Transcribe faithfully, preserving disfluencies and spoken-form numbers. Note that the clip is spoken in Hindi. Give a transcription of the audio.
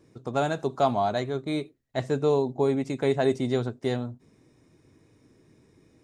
पता मैंने तुक्का मारा है, क्योंकि ऐसे तो कोई भी चीज, कई सारी चीजें हो सकती है।